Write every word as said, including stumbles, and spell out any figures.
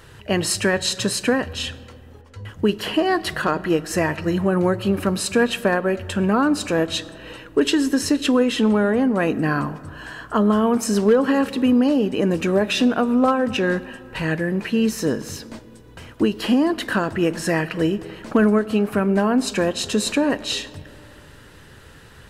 and stretch to stretch. We can't copy exactly when working from stretch fabric to non-stretch, which is the situation we're in right now. Allowances will have to be made in the direction of larger pattern pieces. We can't copy exactly when working from non-stretch to stretch.